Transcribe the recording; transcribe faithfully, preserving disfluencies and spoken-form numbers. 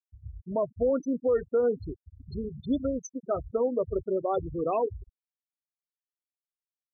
uma fonte importante de diversificação da propriedade rural,